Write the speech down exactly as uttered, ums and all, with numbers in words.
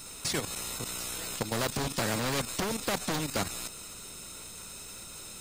Tomó la punta, ganó de punta a punta.